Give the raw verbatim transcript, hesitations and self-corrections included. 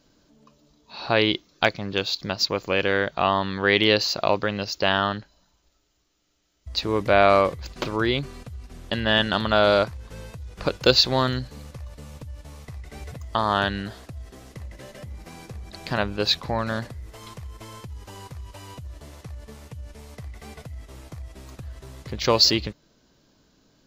Height I can just mess with later. Um, radius, I'll bring this down to about three, and then I'm gonna put this one on kind of this corner. Control C.